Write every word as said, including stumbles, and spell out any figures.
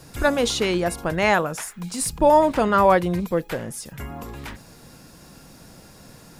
para mexer e as panelas despontam na ordem de importância.